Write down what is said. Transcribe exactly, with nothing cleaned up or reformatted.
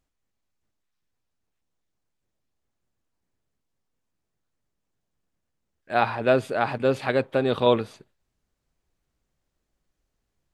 احداث احداث حاجات تانية خالص.